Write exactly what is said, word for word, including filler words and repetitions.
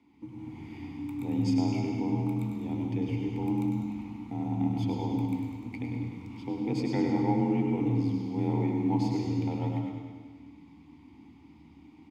the Isaac reborn, Yamutet reborn, uh, and so on. Okay, so basically the home reborn is where we mostly interact.